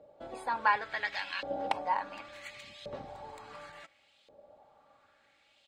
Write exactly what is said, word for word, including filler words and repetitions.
Isang balot talaga ang aking ginagamit.